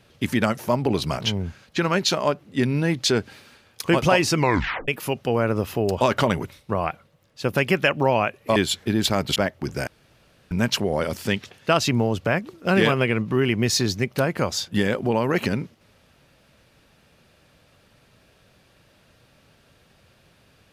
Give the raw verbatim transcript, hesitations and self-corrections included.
if you don't fumble as much. Mm. Do you know what I mean? So I, you need to... Who I, plays I, the most football out of the four? Oh, Collingwood. Right. So if they get that right... It is, it is hard to back with that. And that's why I think... Darcy Moore's back. The only yeah. one they're going to really miss is Nick Dacos. Yeah, well, I reckon...